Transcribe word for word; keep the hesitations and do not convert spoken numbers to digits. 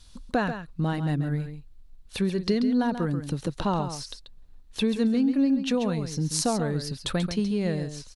back, my memory, through the dim labyrinth of the past, through the mingling joys and sorrows of twenty years.